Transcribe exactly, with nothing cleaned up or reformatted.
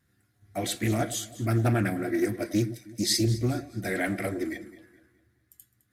Els pilots van demanar un avió petit i simple de gran rendiment.